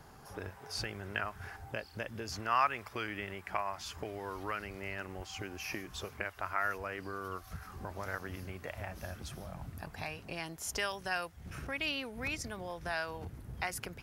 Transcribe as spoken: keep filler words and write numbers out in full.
the semen. Now, that, that does not include any costs for running the animals through the chute. So if you have to hire labor or, or whatever, you need to add that as well. Okay, and still though, pretty reasonable though, as compared